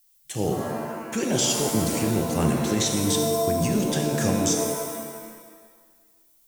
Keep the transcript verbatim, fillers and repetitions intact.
Tall. Putting a stop in the funeral plan in place means when your time comes,